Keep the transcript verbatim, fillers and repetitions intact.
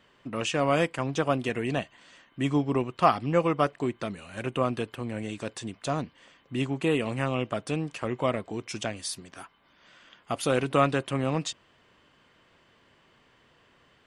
러시아와의 경제관계로 인해 미국으로부터 압력을 받고 있다며 에르도안 대통령의 이 같은 입장은 미국의 영향을 받은 결과라고 주장했습니다. 앞서 에르도안 대통령은